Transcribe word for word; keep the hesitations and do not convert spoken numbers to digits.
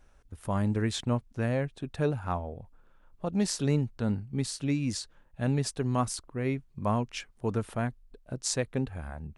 The finder is not there to tell how, but Miss Linton, Miss Lees, and Mister Musgrave vouch for the fact at second hand.